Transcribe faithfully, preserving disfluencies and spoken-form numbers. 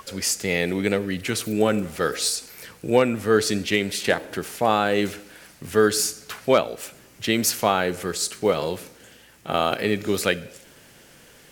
As we stand, we're going to read just one verse. One verse in James chapter five, verse twelve. James five, verse twelve. Uh, and it goes like,